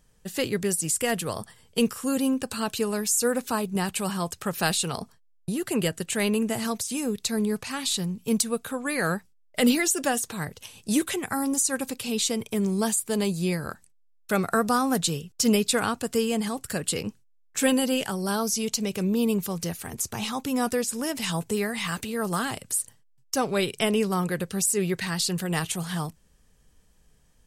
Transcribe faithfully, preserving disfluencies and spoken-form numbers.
to fit your busy schedule, including the popular Certified Natural Health Professional. You can get the training that helps you turn your passion into a career. And here's the best part. You can earn the certification in less than a year. From herbology to naturopathy and health coaching, Trinity allows you to make a meaningful difference by helping others live healthier, happier lives. Don't wait any longer to pursue your passion for natural health.